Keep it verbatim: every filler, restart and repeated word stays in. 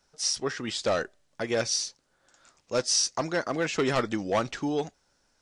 Let's, where should we start? I guess let's. I'm gonna I'm gonna show you how to do one tool,